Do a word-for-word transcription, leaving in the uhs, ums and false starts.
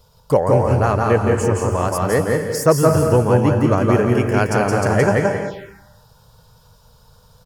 کون بھلا اپنے ہوش و حواس میں سبز دھبوں والی گلابی رنگ کی کار چلانا چاہے گا؟